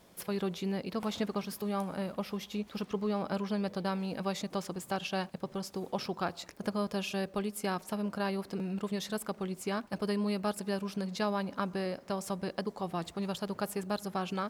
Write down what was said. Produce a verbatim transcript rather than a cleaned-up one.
swojej rodziny i to właśnie wykorzystują oszuści, którzy próbują różnymi metodami właśnie te osoby starsze po prostu oszukać. Dlatego też policja w całym kraju, w tym również śledzka policja, podejmuje bardzo wiele różnych działań, aby te osoby edukować, ponieważ ta edukacja jest bardzo ważna.